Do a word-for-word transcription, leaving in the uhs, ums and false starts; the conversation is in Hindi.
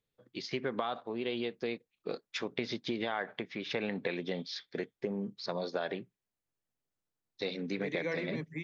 इसी पे बात हो ही रही है तो एक छोटी सी चीज है, आर्टिफिशियल इंटेलिजेंस, कृत्रिम समझदारी, जो हिंदी में मेरी कहते गाड़ी हैं। में भी